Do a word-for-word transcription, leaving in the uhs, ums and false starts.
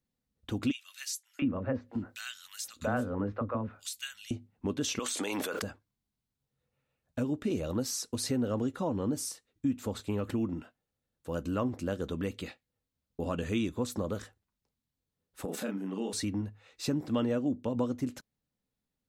tok liv av hesten, liv av hesten. Bærerne stakk, Bærerne stakk av, og Stanley måtte slåss med innfødte. Europeernes og senere amerikanernes utforsking av kloden var et langt lerret å bleke, og hadde høye kostnader. For fem hundre år siden kjente man i Europa bare til